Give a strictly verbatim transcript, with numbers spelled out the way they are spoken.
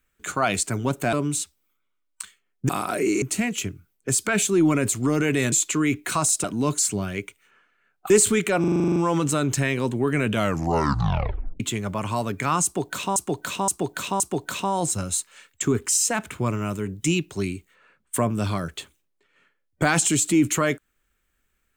Christ and what that comes, uh, attention, especially when it's rooted in history, custom, looks like. This week on Romans Untangled, we're going to dive right now teaching about how the gospel, gospel, gospel, gospel calls us to accept one another deeply from the heart. Pastor Steve Treichler